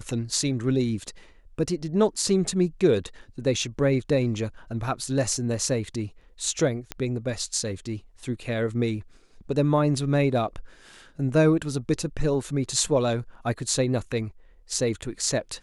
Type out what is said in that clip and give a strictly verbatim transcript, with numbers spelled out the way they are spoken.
Jonathan seemed relieved, but it did not seem to me good that they should brave danger and perhaps lessen their safety, strength being the best safety, through care of me. But their minds were made up, and though it was a bitter pill for me to swallow, I could say nothing, save to accept